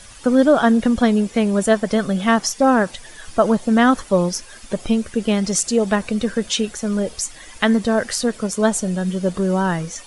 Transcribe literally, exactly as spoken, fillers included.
The little uncomplaining thing was evidently half-starved, but with the mouthfuls, the pink began to steal back into her cheeks and lips, and the dark circles lessened under the blue eyes.